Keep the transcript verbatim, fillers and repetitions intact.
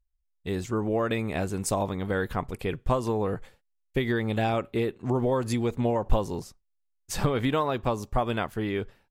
is rewarding, as in solving a very complicated puzzle or figuring it out, it rewards you with more puzzles. So if you don't like puzzles, probably not for you.